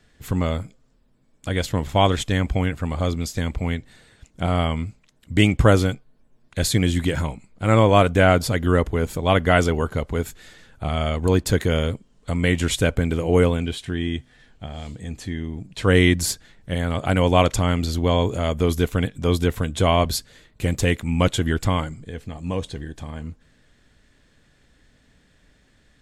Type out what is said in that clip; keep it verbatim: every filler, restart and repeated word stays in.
from a, I guess from a father standpoint, from a husband standpoint, um, being present as soon as you get home. And I know a lot of dads I grew up with, a lot of guys I work up with, uh, really took a, a major step into the oil industry, um, into trades. And I know a lot of times as well, uh, those different, those different jobs can take much of your time, if not most of your time.